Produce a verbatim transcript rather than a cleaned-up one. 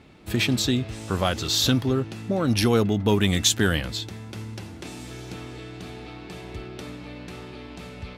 Efficiency provides a simpler, more enjoyable boating experience.